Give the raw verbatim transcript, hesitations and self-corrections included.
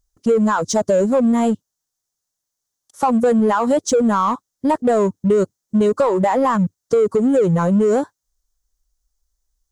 kiêu ngạo cho tới hôm nay. Phong Vân lão hết chỗ nó, lắc đầu, được, nếu cậu đã làm, tôi cũng lười nói nữa.